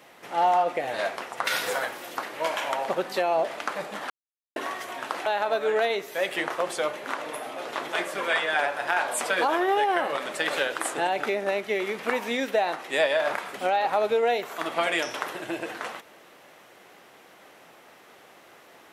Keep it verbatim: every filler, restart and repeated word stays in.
Ah, okay. Yeah. Oh, ciao. Have a good race. Thank you. Hope so. Thanks for the, uh, the hats too. Oh, yeah. They're cool, and the t-shirts. Thank you, thank you. You please use them. Yeah, yeah. All right, have a good race. On the podium.